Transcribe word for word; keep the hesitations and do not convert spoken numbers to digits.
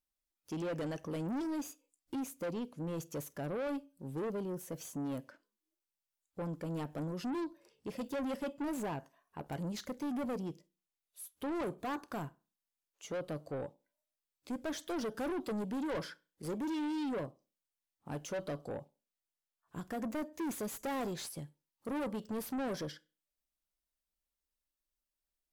Телега наклонилась, и старик вместе с корой вывалился в снег. Он коня понужнул и хотел ехать назад, а парнишка-то и говорит: «Стой, папка!» «Чё тако?» «Ты по что же кору-то не берешь? Забери ее!» «А чё тако?» «А когда ты состаришься, робить не сможешь,